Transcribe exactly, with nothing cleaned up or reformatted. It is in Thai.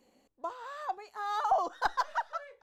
บ้าไม่เอา